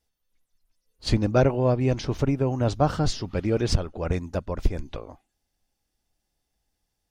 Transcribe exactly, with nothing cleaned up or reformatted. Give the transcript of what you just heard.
Sin embargo, habían sufrido unas bajas superiores al cuarenta por ciento.